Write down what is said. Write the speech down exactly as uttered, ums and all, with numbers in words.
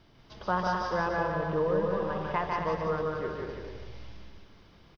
Plastic wrap on the door, my cat's about to run through.